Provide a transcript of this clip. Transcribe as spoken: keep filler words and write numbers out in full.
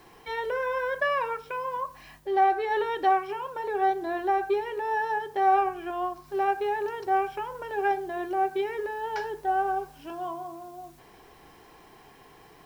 La vielle d'argent, Malurène, la vielle d'argent, la vielle d'argent, Malurène, la vielle d'argent.